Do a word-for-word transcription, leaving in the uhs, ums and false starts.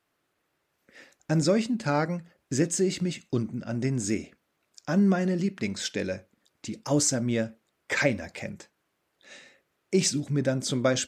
An solchen Tagen setze ich mich unten an den See, an meine Lieblingsstelle, die außer mir keiner kennt. Ich suche mir dann zum Beispiel